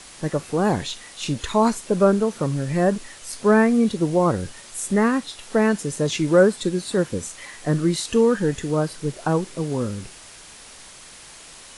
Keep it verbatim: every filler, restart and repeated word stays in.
Like a flash, she tossed the bundle from her head, sprang into the water, snatched Frances as she rose to the surface, and restored her to us without a word.